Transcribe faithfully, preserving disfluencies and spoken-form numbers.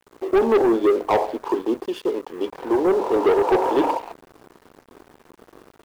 Unruhen auf die politischen Entwicklungen in der Republik